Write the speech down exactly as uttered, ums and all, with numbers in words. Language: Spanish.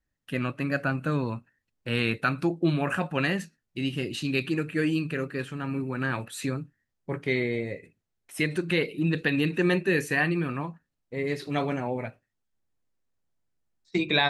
que no tenga tanto, eh, tanto humor japonés. Y dije, Shingeki no Kyojin creo que es una muy buena opción porque siento que independientemente de sea anime o no, es una buena obra. Sí, claro.